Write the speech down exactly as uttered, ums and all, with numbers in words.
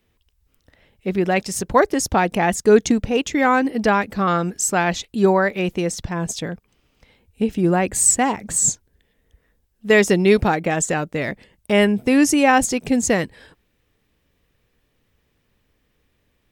If you'd like to support this podcast, go to patreon.com slash your atheist pastor. If you like sex, there's a new podcast out there, Enthusiastic Consent.